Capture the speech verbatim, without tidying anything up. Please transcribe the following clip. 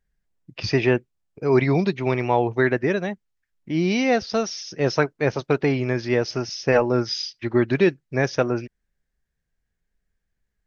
que seja oriunda de um animal verdadeiro, né? E essas, essa, essas proteínas e essas células de gordura, né? Células